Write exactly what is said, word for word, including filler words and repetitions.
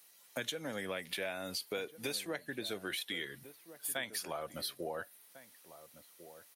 I generally like jazz, but this record is oversteered. Thanks, Loudness War. Thanks, Loudness War.